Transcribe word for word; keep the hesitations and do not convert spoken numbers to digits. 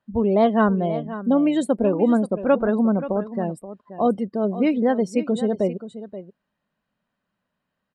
που λέγαμε, που λέγαμε νομίζω στο προηγούμενο, στο προ-προηγούμενο podcast, podcast, ότι το δύο χιλιάδες είκοσι, ρε παιδί,